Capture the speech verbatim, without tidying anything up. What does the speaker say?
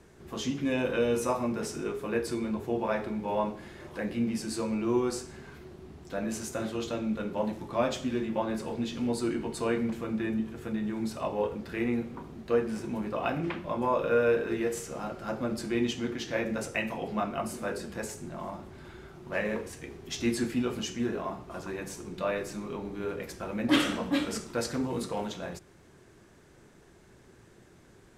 Verschiedene äh, Sachen, dass äh, Verletzungen in der Vorbereitung waren, dann ging die Saison los. Dann ist es dann dann, dann waren die Pokalspiele, die waren jetzt auch nicht immer so überzeugend von den, von den Jungs, aber im Training deutet es immer wieder an. Aber äh, jetzt hat, hat man zu wenig Möglichkeiten, das einfach auch mal im Ernstfall zu testen. Ja. Weil es steht so viel auf dem Spiel, ja. Also jetzt, um da jetzt irgendwie Experimente zu machen, das, das können wir uns gar nicht leisten.